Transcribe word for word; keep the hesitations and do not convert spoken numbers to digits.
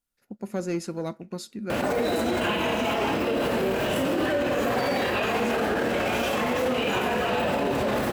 Se for pra fazer isso, eu vou lá pro Passo de Velho.